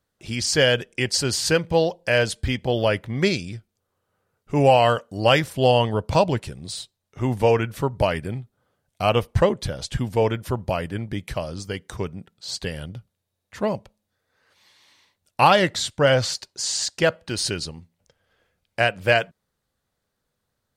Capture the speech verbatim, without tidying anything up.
He said, it's as simple as people like me who are lifelong Republicans who voted for Biden out of protest, who voted for Biden because they couldn't stand Trump. I expressed skepticism at that